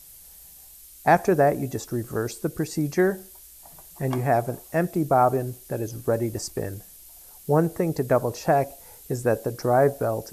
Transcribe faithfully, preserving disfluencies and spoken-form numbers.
After that, you just reverse the procedure and you have an empty bobbin that is ready to spin. One thing to double check is that the drive belt